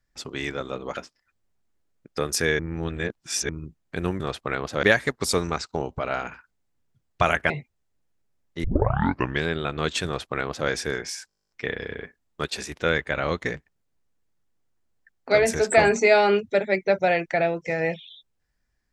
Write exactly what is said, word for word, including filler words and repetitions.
subidas, las bajas. Entonces, en un, es- en, en un nos ponemos a ver. Viaje, pues son más como para, para acá. Ok. Y también en la noche nos ponemos a veces que nochecita de karaoke. ¿Cuál es tu Entonces, como canción perfecta para el karaoke? A ver.